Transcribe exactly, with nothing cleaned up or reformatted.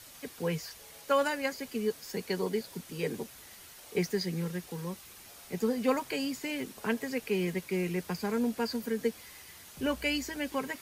Pues todavía se quedó, se quedó discutiendo este señor de color. Entonces yo lo que hice, antes de que, de que le pasaran un paso enfrente, lo que hice mejor de